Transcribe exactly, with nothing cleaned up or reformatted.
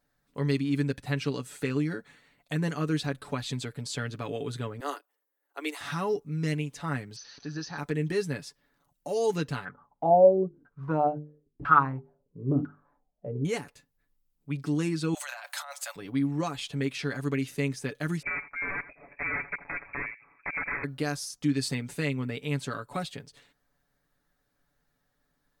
or maybe even the potential of failure, and then others had questions or concerns about what was going on. I mean, how many times does this happen in business? All the time. All the time. And yet, we glaze over that constantly. We rush to make sure everybody thinks that everything. Our guests do the same thing when they answer our questions.